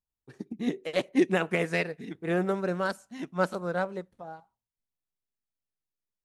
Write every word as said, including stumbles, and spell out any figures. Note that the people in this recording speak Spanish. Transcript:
Eh, no puede ser, pero es un nombre más, más adorable para...